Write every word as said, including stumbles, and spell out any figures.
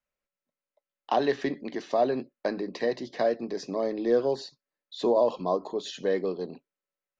Alle finden Gefallen an den Tätigkeiten des neuen Lehrers, so auch Marcos Schwägerin.